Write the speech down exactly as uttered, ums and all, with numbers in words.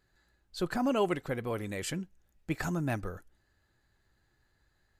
So come on over to Credibility Nation, become a member.